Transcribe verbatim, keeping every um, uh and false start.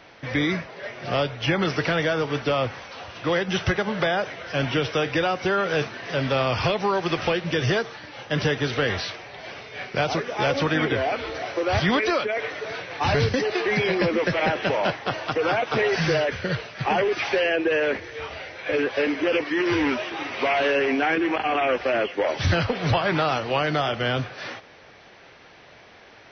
B. Uh, Jim is the kind of guy that would uh, go ahead and just pick up a bat and just uh, get out there and, and uh, hover over the plate and get hit and take his base. That's what I, that's I what he would do. That. For that you would do it. Check, I would get Dean with a fastball. For that paycheck, I would stand there and, and get abused by a ninety mile an hour fastball. Why not? Why not, man?